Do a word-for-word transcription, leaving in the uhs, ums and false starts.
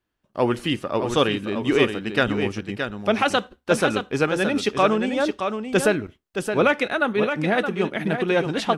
او الفيفا او, أو سوري اليويفا اللي كانوا موجودين كانوا فانحسب تسلل. اذا بدنا نمشي قانونيا تسلل. ولكن انا بنهايه اليوم احنا كلياتنا ليش